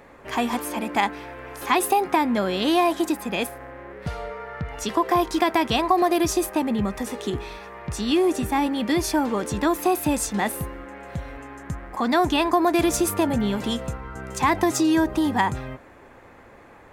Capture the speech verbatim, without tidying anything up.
開発された最先端の エーアイ 技術です。自己回帰型言語モデルシステムに基づき、自由自在に文章を自動生成します。この言語モデルシステムにより、チャート ジーオーティー は